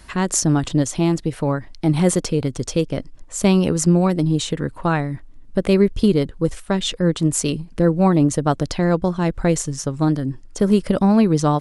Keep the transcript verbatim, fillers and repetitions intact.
had so much in his hands before and hesitated to take it, saying it was more than he should require. But they repeated with fresh urgency their warnings about the terrible high prices of London, till he could only resolve